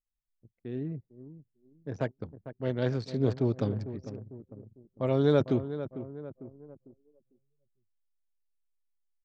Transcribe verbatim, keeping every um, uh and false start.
Ok, exacto. Bueno, eso sí no estuvo tan difícil. Ahora léela tú.